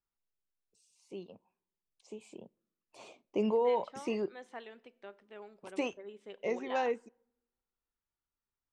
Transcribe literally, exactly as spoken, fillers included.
Sí, sí, sí. De Tengo, hecho, sí, me salió un TikTok de un cuervo sí, que dice eso iba a hola. decir.